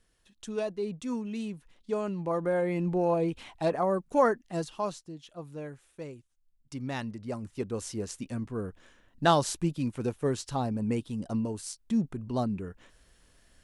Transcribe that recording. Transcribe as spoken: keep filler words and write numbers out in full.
to that they do leave yon barbarian boy at our court as hostage of their faith," demanded young Theodosius the emperor, now speaking for the first time and making a most stupid blunder.